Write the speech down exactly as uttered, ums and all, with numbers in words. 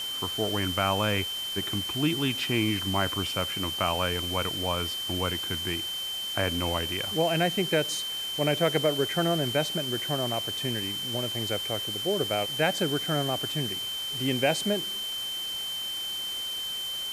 for Fort Wayne Ballet that completely changed my perception of ballet and what it was and what it could be. I had no idea. Well, and I think that's, when I talk about return on investment and return on opportunity, one of the things I've talked to the board about, that's a return on opportunity. The investment